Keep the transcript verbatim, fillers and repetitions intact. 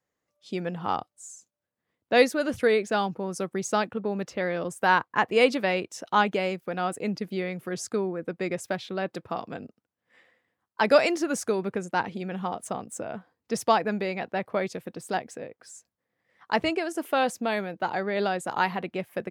human hearts. Those were the three examples of recyclable materials that, at the age of eight, I gave when I was interviewing for a school with a bigger special ed department. I got into the school because of that human hearts answer, despite them being at their quota for dyslexics. I think it was the first moment that I realised that I had a gift for the